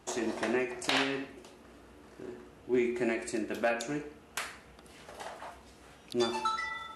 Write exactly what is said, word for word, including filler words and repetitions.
Connected. We connecting the battery. Now